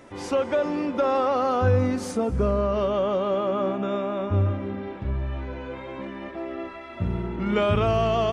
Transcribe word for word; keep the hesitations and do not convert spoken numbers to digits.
Sa ganda'y sagana, lara